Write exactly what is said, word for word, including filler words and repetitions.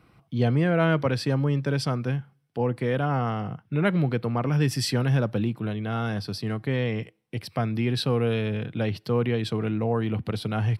Y a mí de verdad me parecía muy interesante porque era, no era como que tomar las decisiones de la película ni nada de eso, sino que expandir sobre la historia y sobre el lore y los personajes